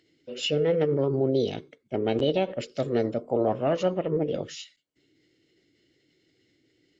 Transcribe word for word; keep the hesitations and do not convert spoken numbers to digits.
Reaccionen amb l'amoníac, de manera que es tornen de color rosa vermellós.